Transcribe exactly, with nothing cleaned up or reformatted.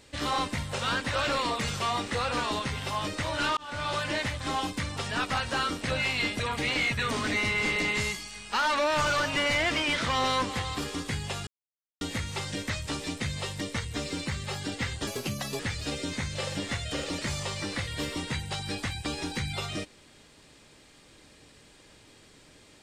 میخوام من تو رو میخوام تو رو میخوام اونا رو نمیخوام نفسم توی تو میدونی هوا رو نمیخوام